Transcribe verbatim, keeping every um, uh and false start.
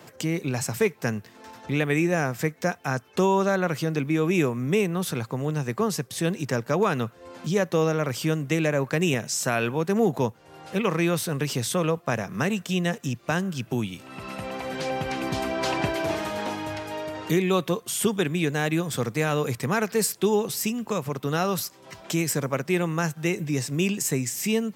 que las afectan. La medida afecta a toda la región del Biobío, menos a las comunas de Concepción y Talcahuano, y a toda la región de la Araucanía, salvo Temuco. En los ríos rige solo para Mariquina y Panguipulli. El loto supermillonario sorteado este martes tuvo cinco afortunados que se repartieron más de diez mil seiscientos